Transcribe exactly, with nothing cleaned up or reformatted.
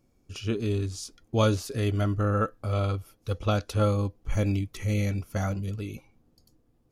is was a member of the Plateau Penutian family.